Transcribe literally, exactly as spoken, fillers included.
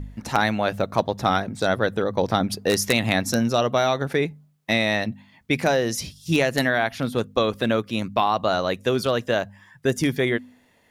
time with a couple times that I've read through a couple times is Stan Hansen's autobiography. And because he has interactions with both Inoki and Baba, like those are like the, the two figures